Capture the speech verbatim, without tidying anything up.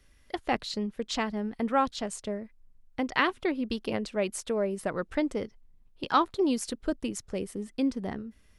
affection for Chatham and Rochester, and after he began to write stories that were printed, he often used to put these places into them.